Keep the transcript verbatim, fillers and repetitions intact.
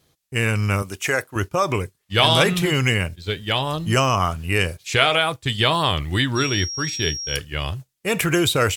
in uh, the Czech Republic. Jan, and they tune in. Is it Jan? Jan, yes. Shout out to Jan. We really appreciate that, Jan. Introduce our